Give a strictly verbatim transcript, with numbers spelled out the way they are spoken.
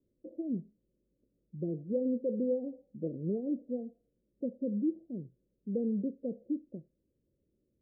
Bagian kedua bernuansa kesedihan dan duka cita.